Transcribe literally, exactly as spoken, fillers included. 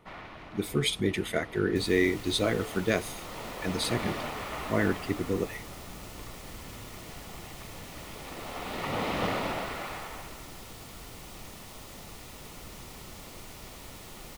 The first major factor is a desire for death, and the second, acquired capability.